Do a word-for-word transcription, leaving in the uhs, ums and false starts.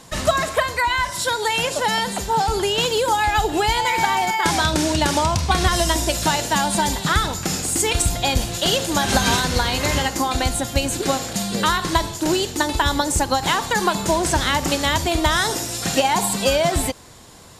Of course, congratulations, Pauline! You are a winner dahil tama ang hula mo. Panalo ng tig five thousand ang sixth and eighth madlang onliner na nag-comment sa Facebook at nag-tweet ng tamang sagot after mag-post ang admin natin ng Guess Is